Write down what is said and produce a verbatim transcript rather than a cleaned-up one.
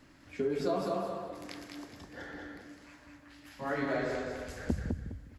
Show yourself. Where are you guys?